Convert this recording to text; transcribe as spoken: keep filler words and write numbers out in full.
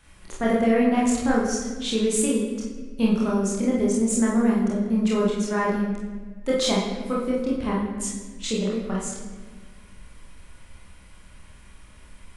For the very next post she received, enclosed in a business memorandum in George's writing, the check for fifty pounds she had requested.